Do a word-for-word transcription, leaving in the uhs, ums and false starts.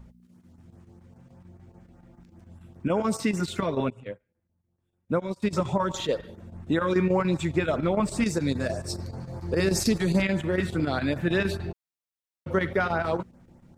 No one sees the struggle in here. No one sees the hardship, the early mornings you get up. No one sees any of that. They just see if your hand's raised or not. And if it is, great guy, I